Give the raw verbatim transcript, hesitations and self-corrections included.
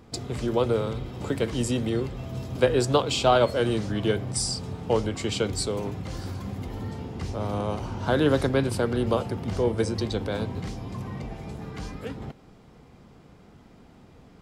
If you want a quick and easy meal that is not shy of any ingredients or nutrition, so uh, highly recommend the Family Mart to people visiting Japan.